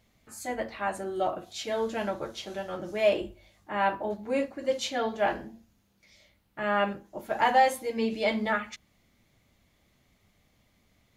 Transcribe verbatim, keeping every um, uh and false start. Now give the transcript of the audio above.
so that has a lot of children or got children on the way, um, or work with the children. Um, or for others, there may be a natural